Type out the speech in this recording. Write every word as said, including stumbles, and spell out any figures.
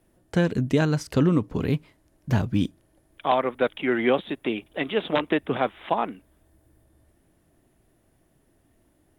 تر دیارلس کلونو پورې دا وی. Out of that curiosity and just wanted to have fun.